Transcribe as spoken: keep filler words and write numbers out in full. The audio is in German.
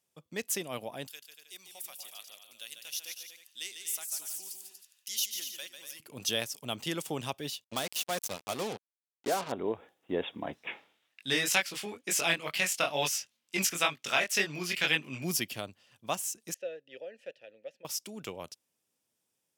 Mit zehn Euro Eintritt im Hoffa-Theater. Und dahinter steckt Les Saxophos. Die spielen Weltmusik und Jazz. Und am Telefon habe ich Mike Schweitzer. Hallo. Ja, hallo. Hier ist Mike. Les Saxophos ist ein Orchester aus insgesamt dreizehn Musikerinnen und Musikern. Was ist da die Rollenverteilung? Was machst du dort?